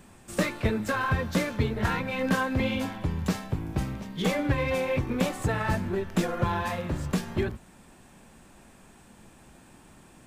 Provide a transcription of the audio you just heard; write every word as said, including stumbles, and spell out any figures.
Sick and tired, you've been hanging on me. You make me sad with your eyes. You're